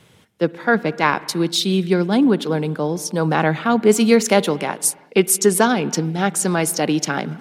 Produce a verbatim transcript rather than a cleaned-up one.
The perfect app to achieve your language learning goals no matter how busy your schedule gets. It's designed to maximize study time